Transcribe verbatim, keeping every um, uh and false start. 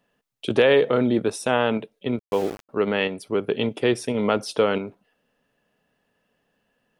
Today only the sand infill remains with the encasing mudstone.